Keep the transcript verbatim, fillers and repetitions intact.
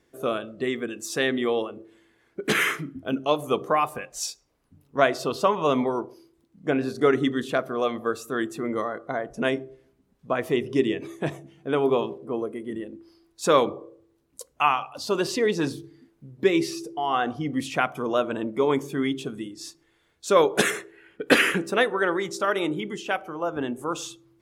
and David and Samuel and and of the prophets, right? So some of them we're going to just go to Hebrews chapter eleven, verse thirty-two and go, all right, tonight, by faith, Gideon. And then we'll go, go look at Gideon. So, uh, so the series is based on Hebrews chapter eleven and going through each of these. So tonight we're going to read starting in Hebrews chapter eleven and verse